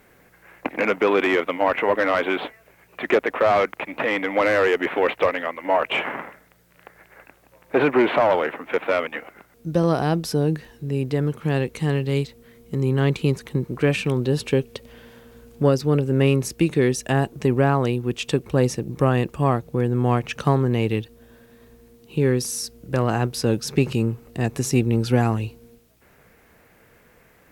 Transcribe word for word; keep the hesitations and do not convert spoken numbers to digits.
inability of the march organizers to get the crowd contained in one area before starting on the march. This is Bruce Holloway from Fifth Avenue. Bella Abzug, the Democratic candidate in the nineteenth Congressional District, was one of the main speakers at the rally which took place at Bryant Park, where the march culminated. Here's Bella Abzug speaking at this evening's rally.